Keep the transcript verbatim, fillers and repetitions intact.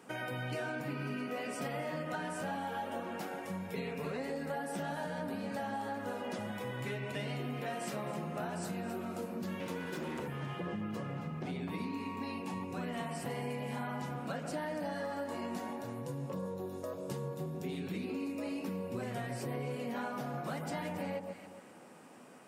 Que olvides el pasado, que vuelvas a mi lado, que tengas compasión. Believe me when I say how much I love you. Believe me when I say how much I care.